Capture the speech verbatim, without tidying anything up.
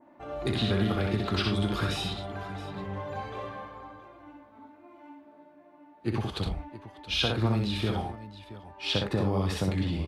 et qui va livrer quelque chose de précis. Et pourtant, chaque vin est différent, chaque terroir est singulier.